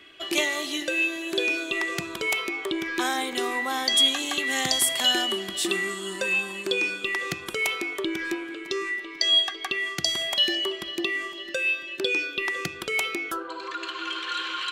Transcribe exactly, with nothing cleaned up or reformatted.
Look at you, I know my dream has come true.